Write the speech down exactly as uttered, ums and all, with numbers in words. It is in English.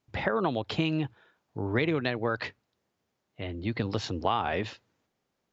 Paranormal King Radio Network, and you can listen live